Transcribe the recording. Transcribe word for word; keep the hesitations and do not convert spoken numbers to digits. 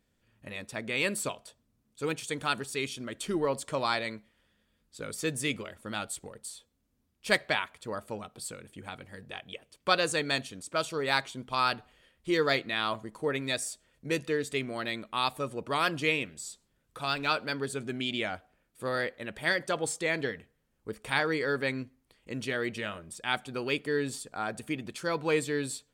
an anti-gay insult. So interesting conversation, my two worlds colliding. So Sid Ziegler from Outsports. Check back to our full episode if you haven't heard that yet. But as I mentioned, special reaction pod here right now, recording this mid-Thursday morning off of LeBron James calling out members of the media for an apparent double standard with Kyrie Irving and Jerry Jones after the Lakers uh, defeated the Trailblazers